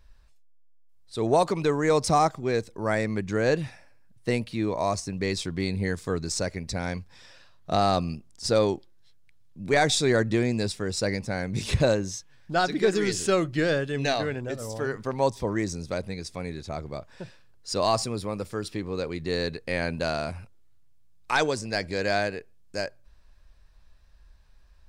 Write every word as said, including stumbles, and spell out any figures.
So welcome to Real Talk with Ryan Madrid. Thank you, Austin Bass, for being here for the second time. Um, so we actually are doing this for a second time because... Not because it was reason. so good and no, we're doing another it's one. For, for multiple reasons, but I think it's funny to talk about. So Austin was one of the first people that we did, and uh, I wasn't that good at it. That